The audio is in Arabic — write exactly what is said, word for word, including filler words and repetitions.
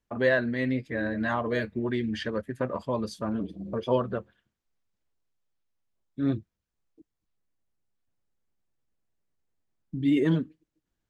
عربية ألماني كأنها عربية كوري، مش هيبقى في فرق خالص، فاهم في الحوار ده. مم. بي ام